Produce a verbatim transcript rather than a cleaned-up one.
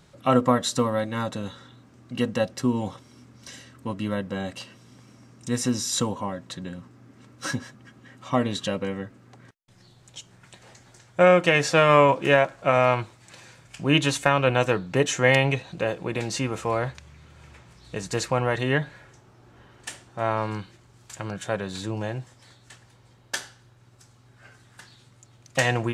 auto parts store right now to get that tool. We'll be right back. This is so hard to do. Hardest job ever. Okay, so yeah, um, we just found another bitch ring that we didn't see before. It's this one right here. Um, I'm gonna try to zoom in. And we